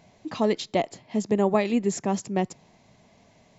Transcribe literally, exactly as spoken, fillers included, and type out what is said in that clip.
College debt has been a widely discussed matter.